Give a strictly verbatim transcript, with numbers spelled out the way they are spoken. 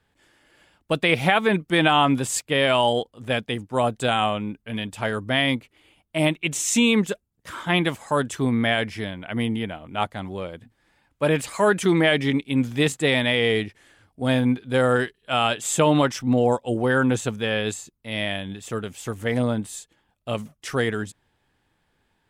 But they haven't been on the scale that they've brought down an entire bank. And it seemed kind of hard to imagine. I mean, you know, knock on wood. But it's hard to imagine in this day and age when there's uh, so much more awareness of this and sort of surveillance of traders.